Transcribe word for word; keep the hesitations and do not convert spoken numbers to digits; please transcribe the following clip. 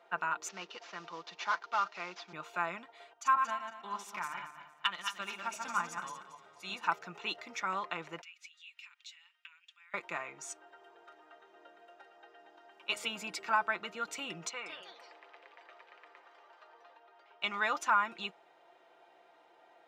Web apps make it simple to track barcodes from your phone, tablet, or scan, and it's fully customizable, so you have complete control over the data you capture and where it goes. It's easy to collaborate with your team too. In real time, you